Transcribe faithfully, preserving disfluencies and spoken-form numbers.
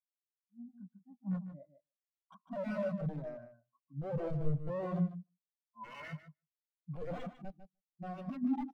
ini kakaknya sama kayak aku bilang tadi ya, gue belum belum, oh, gue namanya